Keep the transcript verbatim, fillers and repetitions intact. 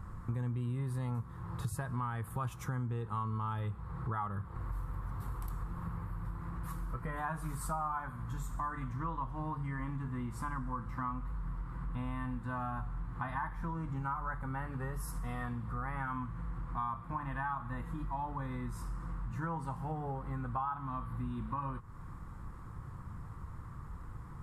I'm going to be using to set my flush trim bit on my router. Okay, as you saw, I've just already drilled a hole here into the centerboard trunk, and uh, I actually do not recommend this, and Graham uh, pointed out that he always drills a hole in the bottom of the boat